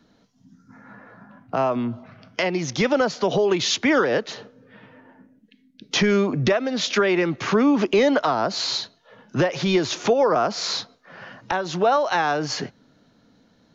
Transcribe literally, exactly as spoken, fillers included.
Um, and he's given us the Holy Spirit to demonstrate and prove in us that he is for us, as well as